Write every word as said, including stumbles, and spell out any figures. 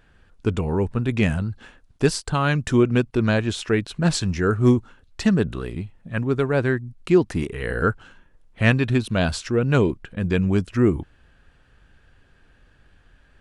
The door opened again, this time to admit the magistrate's messenger, who timidly, and with a rather guilty air, handed his master a note and then withdrew.